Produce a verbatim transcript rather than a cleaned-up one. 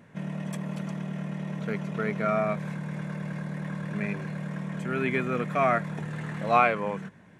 Take the brake off. I mean, it's a really good little car, reliable.